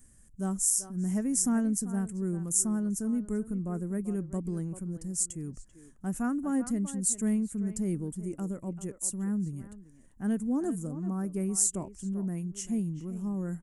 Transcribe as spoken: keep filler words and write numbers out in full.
Thus, in the heavy silence of that room, a silence only broken by the regular bubbling from the test tube, I found my attention straying from the table to the other objects surrounding it, and at one of them my gaze stopped and remained chained with horror.